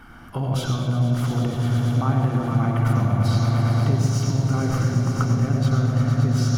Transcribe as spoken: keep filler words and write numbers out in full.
Also known for the minor microphones, this small diaphragm condenser is